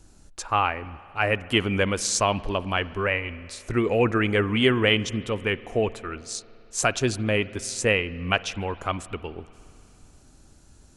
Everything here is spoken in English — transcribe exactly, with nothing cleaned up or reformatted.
Time, I had given them a sample of my brains through ordering a rearrangement of their quarters, such as made the same much more comfortable.